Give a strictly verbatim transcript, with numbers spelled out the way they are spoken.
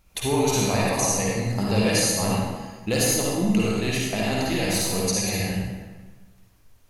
Torische Weihwasserbecken an der Westwand lässt noch undeutlich ein Andreaskreuz erkennen.